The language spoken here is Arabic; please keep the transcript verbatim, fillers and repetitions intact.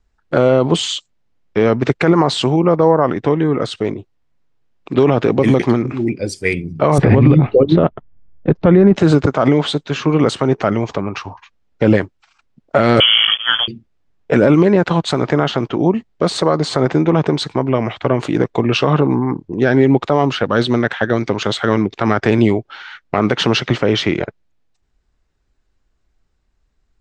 آه بص، آه، بتتكلم على السهولة دور على الإيطالي والأسباني. دول هتقبض لك من الايطالي والاسباني أو هتقبض سهلين لك س- طيب. الطلياني تز- تتعلمه في ست شهور، الأسباني تتعلمه في ثمان شهور. كلام. آه الألماني هتاخد سنتين عشان تقول، بس بعد السنتين دول هتمسك مبلغ محترم في إيدك كل شهر. م- يعني المجتمع مش هيبقى عايز منك حاجة، وأنت مش عايز حاجة من المجتمع تاني، وما عندكش مشاكل في أي شيء يعني.